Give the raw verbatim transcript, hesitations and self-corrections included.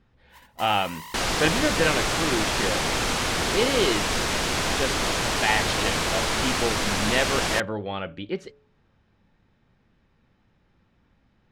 Um, but if you've ever been on a cruise ship, it is just a bastion of people who never ever want to be. It's